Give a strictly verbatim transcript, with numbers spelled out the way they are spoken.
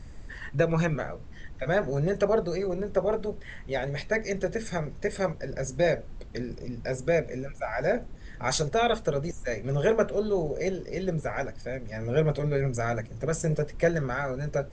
ده مهم قوي. تمام. وان انت برضو ايه، وان انت برضو يعني محتاج انت تفهم تفهم الاسباب، ال- الاسباب اللي مزعلاه، عشان تعرف تراضيه ازاي من غير ما تقول له ايه ال- إيه اللي مزعلك، فاهم يعني؟ من غير ما تقول له ايه اللي مزعلك انت، بس انت تتكلم معاه وان انت